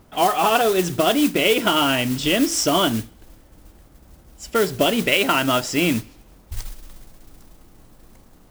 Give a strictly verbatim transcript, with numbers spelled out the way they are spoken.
Our auto is Buddy Boeheim, Jim's son. It's the first Buddy Boeheim I've seen.